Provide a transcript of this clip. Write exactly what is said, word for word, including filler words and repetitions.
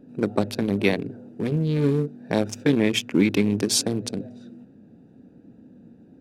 the button again when you have finished reading this sentence.